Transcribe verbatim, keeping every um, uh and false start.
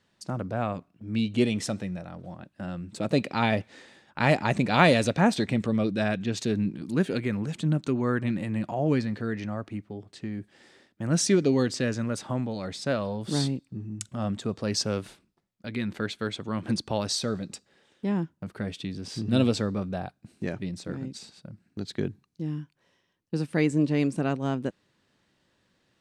It's not about me getting something that I want. Um, so I think I, I, I think I, as a pastor, can promote that just to lift again, lifting up the word and, and always encouraging our people to, man, let's see what the word says and let's humble ourselves right. um, to a place of, again, first verse of Romans, Paul is servant yeah. of Christ Jesus. Mm-hmm. None of us are above that, yeah. being servants. Right. So that's good. Yeah. There's a phrase in James that I love that